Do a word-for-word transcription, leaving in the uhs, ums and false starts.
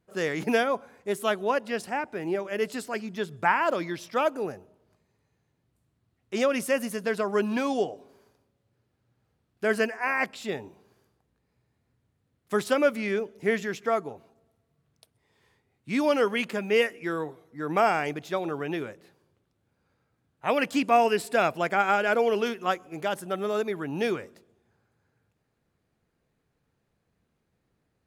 there, you know? It's like, what just happened? You know, and it's just like you just battle, you're struggling. And you know what he says? He says there's a renewal. There's an action. For some of you, here's your struggle. You want to recommit your, your mind, but you don't want to renew it. I want to keep all this stuff. Like, I, I don't want to lose. Like, and God said, no, no, no, let me renew it.